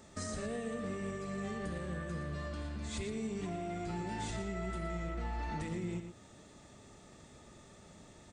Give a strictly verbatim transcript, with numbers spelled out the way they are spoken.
Seninle şirin şirin değil.